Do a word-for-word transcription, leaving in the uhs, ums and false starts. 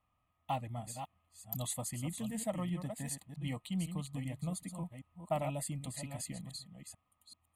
Además, nos facilita el desarrollo de test bioquímicos de diagnóstico para las intoxicaciones.